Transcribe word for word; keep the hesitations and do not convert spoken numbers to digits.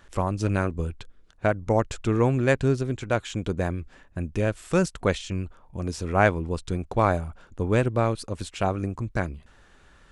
Franz and Albert had brought to Rome letters of introduction to them, and their first question on his arrival was to inquire the whereabouts of his travelling companion.